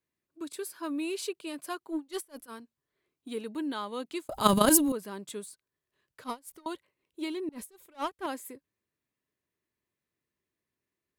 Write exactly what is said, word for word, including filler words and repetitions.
بہٕ چھس ہمیشہٕ کینژھا كوٗنجس اژان ییٚلہ بہٕ ناوٲقف آواز بوزان چھس، خاص طور ییٚلہ نیصف راتھ آسہ۔